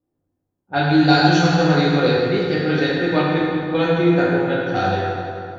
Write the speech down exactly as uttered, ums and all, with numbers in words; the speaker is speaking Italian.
Al villaggio Santa Maria Goretti è presente qualche piccola attività commerciale.